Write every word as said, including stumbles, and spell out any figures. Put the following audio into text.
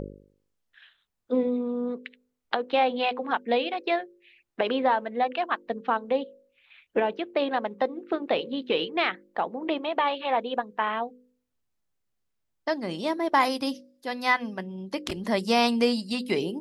Ừm, ok, nghe cũng hợp lý đó chứ. Vậy bây giờ mình lên kế hoạch từng phần đi. Rồi trước tiên là mình tính phương tiện di chuyển nè. Cậu muốn đi máy bay hay là đi bằng tàu? Tớ nghĩ á, máy bay đi cho nhanh, mình tiết kiệm thời gian đi di chuyển.